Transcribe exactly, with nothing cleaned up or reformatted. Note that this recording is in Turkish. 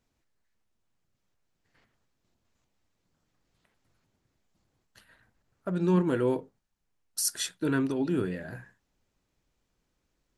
Abi normal o sıkışık dönemde oluyor ya.